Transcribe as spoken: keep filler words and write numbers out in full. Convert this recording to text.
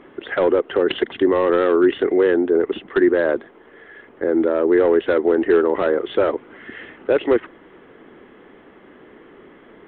It's held up to our sixty mile an hour recent wind, and it was pretty bad. And uh, we always have wind here in Ohio. So that's my